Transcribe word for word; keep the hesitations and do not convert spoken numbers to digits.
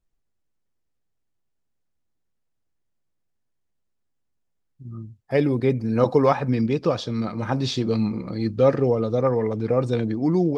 مم. حلو جدا اللي هو كل واحد من بيته عشان ما ما حدش يبقى م- يتضر ولا ضرر ولا ضرار زي ما بيقولوا،